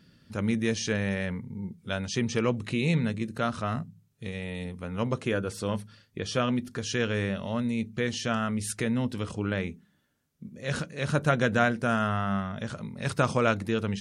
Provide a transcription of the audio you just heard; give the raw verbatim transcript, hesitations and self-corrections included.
תמיד יש, לאנשים שלא בקיאים, נגיד ככה, ואני לא בקיא עד הסוף, ישר מתקשר עוני, פשע, מסכנות וכולי. איך, איך אתה גדלת, איך, איך אתה יכול להגדיר את המשפט?